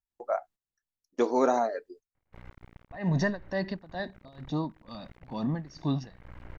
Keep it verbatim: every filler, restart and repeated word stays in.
होगा जो हो रहा है अभी। भाई मुझे लगता है कि पता है अ, जो गवर्नमेंट स्कूल्स है